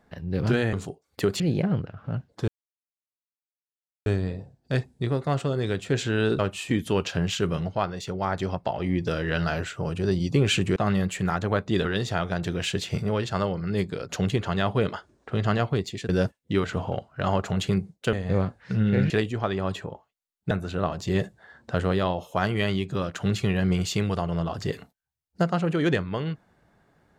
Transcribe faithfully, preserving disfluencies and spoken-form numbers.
对吧？对，就是一样的哈。对，对，哎，尼克刚刚说的那个，确实要去做城市文化的一些挖掘和保育的人来说，我觉得一定是觉得当年去拿这块地的人想要干这个事情。因为我就想到我们那个重庆长江会嘛，重庆长江会其实的有时候，然后重庆政府对吧，嗯，提了一句话的要求，量子石老街，他说要还原一个重庆人民心目当中的老街。那当时就有点懵，